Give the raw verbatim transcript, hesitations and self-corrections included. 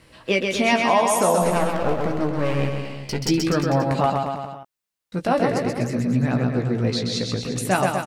It can also help open the way to deeper, more pop with others, because when you have a good relationship with yourself,